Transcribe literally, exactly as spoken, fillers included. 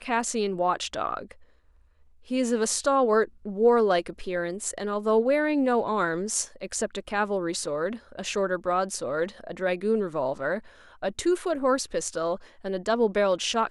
Cassian Watchdog. He is of a stalwart, warlike appearance, and although wearing no arms, except a cavalry sword, a shorter broadsword, a dragoon revolver, a two-foot horse pistol, and a double-barreled shotgun,